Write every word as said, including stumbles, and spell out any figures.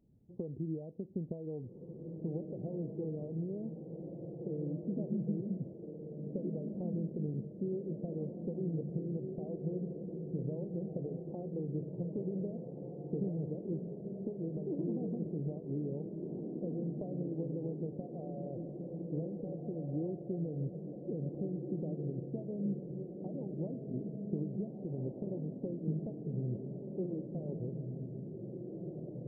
From Pediatrics entitled, So What the Hell is Going On Here? A two thousand eight study by Tomlinson and Stewart entitled Studying the Pain of Childhood, Development of a Toddler Discomfort Index. So that was certainly my view that this is not real. And then finally, one of the ones I thought, uh, Lancaster and Wilson and, and Prince two thousand seven. I don't like you, the rejection of maternal dysplasia infection in early childhood.